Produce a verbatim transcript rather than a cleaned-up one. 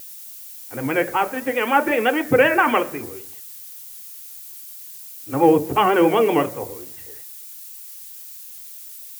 અને મને ખાતરી છે કે એમાંથી એક નવી પ્રેરણા મળતી હોય છે, નવો ઉત્સાહ અને ઉમંગ મળતો હોય છે.